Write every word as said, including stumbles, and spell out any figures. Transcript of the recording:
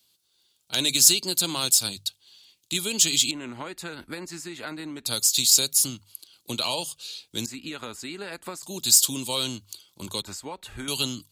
Eine gesegnete Mahlzeit, die wünsche ich Ihnen heute, wenn Sie sich an den Mittagstisch setzen und auch, wenn Sie Ihrer Seele etwas Gutes tun wollen und Gottes Wort hören